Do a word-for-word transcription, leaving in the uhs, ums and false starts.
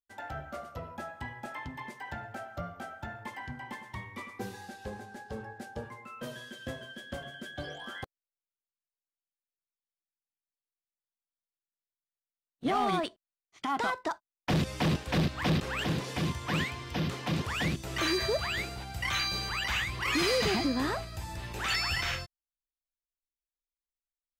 よーい、スタート。いいですわ。